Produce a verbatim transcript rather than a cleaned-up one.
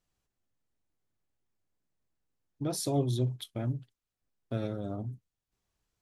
بس اه بالظبط فاهم. آه